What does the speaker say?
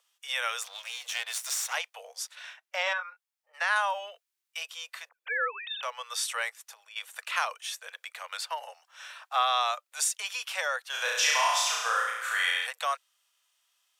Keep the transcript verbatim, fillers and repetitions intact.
you know, his legion, his disciples. And now Iggy could barely summon the strength to leave the couch that had become his home. Uh, this Iggy character that Jim Osterberg created had gone